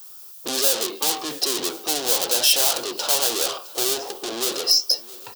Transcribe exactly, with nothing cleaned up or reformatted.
Vous avez amputé le pouvoir d'achat des travailleurs pauvres ou modestes.